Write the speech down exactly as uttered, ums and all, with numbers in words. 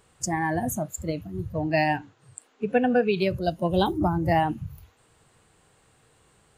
சேனலை சப்ஸ்கிரைப் பண்ணிக்கோங்க. இப்போ நம்ம வீடியோக்குள்ளே போகலாம் வாங்க.